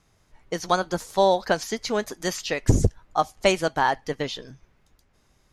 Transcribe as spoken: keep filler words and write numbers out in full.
is one of the four constituent districts of Faizabad Division.